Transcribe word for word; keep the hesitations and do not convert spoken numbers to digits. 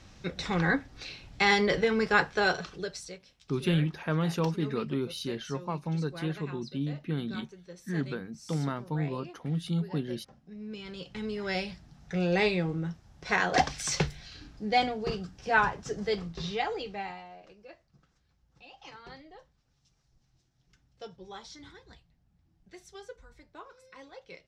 toner. And then we got the lipstick. 有鉴于台湾消费者对写实画风的接受度低，并以日本动漫风格重新绘制 Manny M U A Glam palette. Then we got the jelly bag and the blush and highlight. This was a perfect box. I like it.